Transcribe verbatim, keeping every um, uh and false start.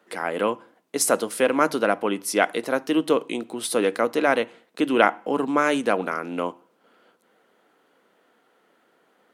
Cairo, è stato fermato dalla polizia e trattenuto in custodia cautelare che dura ormai da un anno.